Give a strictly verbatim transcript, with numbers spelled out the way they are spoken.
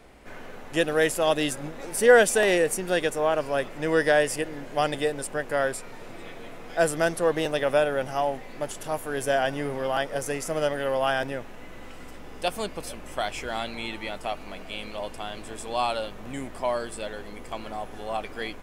getting to race all these. C R S A, it seems like it's a lot of like newer guys getting wanting to get into sprint cars. As a mentor, being like a veteran, how much tougher is that on you, relying as they some of them are going to rely on you? Definitely put some pressure on me to be on top of my game at all times. There's a lot of new cars that are going to be coming up with a lot of great